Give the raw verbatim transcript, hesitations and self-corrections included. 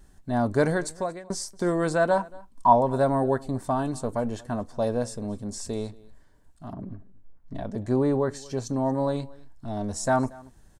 Now, Goodhertz plugins through Rosetta, all of them are working fine. So if I just kind of play this and we can see, um, yeah, the G U I works just normally. Uh, the sound